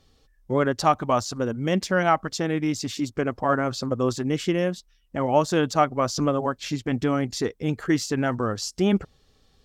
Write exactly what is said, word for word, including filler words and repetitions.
We're going to talk about some of the mentoring opportunities that she's been a part of, some of those initiatives. And we're also going to talk about some of the work she's been doing to increase the number of STEAM